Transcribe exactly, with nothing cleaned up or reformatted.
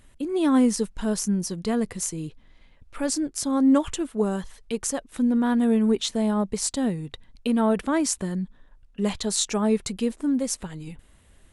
In the eyes of persons of delicacy, presents are not of worth except from the manner in which they are bestowed. In our advice, then, let us strive to give them this value.